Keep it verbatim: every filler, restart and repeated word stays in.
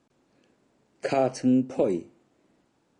尻川坡